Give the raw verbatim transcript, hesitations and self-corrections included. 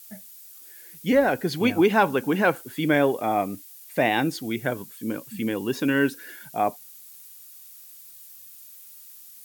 Yeah, because we, yeah. we have like we have female um, fans, we have female female listeners. Uh,